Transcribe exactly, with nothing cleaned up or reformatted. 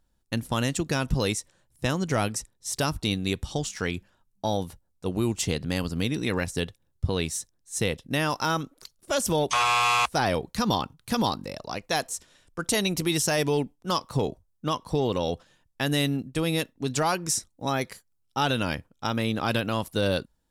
and Financial Guard police found the drugs stuffed in the upholstery of the wheelchair. The man was immediately arrested, police said. Now, um, first of all, fail. Come on. Come on there. Like, that's pretending to be disabled. Not cool. Not cool at all. And then doing it with drugs, like, I don't know. I mean, I don't know if the